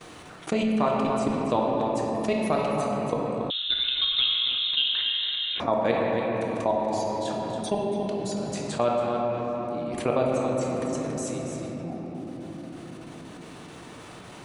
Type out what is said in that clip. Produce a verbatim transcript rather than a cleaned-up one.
非法建設作，非法建設作，靠北放從速度上撤出，而不僅僅是